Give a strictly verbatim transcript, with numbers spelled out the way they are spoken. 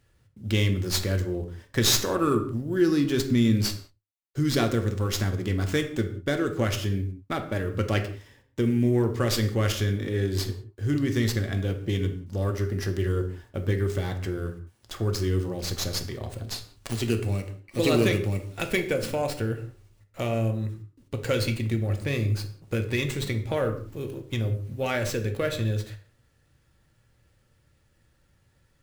game of the schedule, because starter really just means who's out there for the first snap of the game. I think the better question, not better, but like the more pressing question is, who do we think is going to end up being a larger contributor, a bigger factor towards the overall success of the offense? That's a good point. That's well, a really I think, good point. I think that's Foster um, because he can do more things. But the interesting part, you know, why I said the question is,